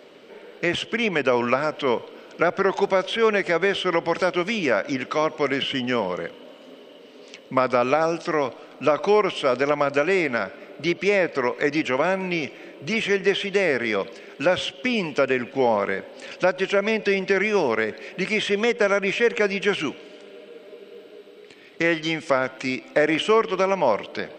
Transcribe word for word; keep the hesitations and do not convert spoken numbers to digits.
Esprime da un lato la preoccupazione che avessero portato via il corpo del Signore, ma dall'altro la corsa della Maddalena, di Pietro e di Giovanni dice il desiderio, la spinta del cuore, l'atteggiamento interiore di chi si mette alla ricerca di Gesù. Egli infatti è risorto dalla morte